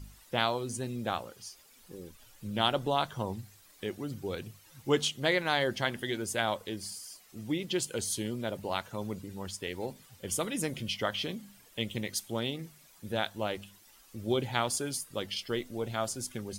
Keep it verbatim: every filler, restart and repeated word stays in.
thousand dollars. Mm. Not a block home. It was wood, which Megan and I are trying to figure this out. Is we just assume that a block home would be more stable. If somebody's in construction and can explain that like wood houses, like straight wood houses can